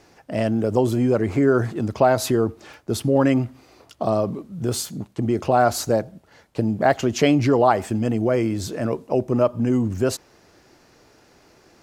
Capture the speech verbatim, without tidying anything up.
And uh, those of you that are here in the class here this morning, uh, this can be a class that can actually change your life in many ways and open up new vistas.